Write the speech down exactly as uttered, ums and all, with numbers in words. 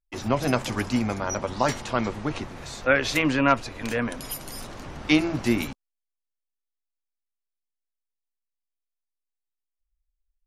is not enough to redeem a man of a lifetime of wickedness. Though it seems enough to condemn him. Indeed.